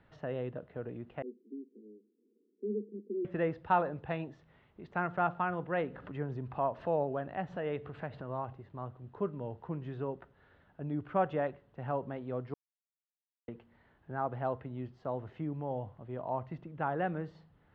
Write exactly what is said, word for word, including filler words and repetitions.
S A A dot co dot U K. Today's palette and paints. It's time for our final break, but join us in part four when S A A professional artist Malcolm Cudmore conjures up a new project to help make your drawing, and I'll be helping you solve a few more of your artistic dilemmas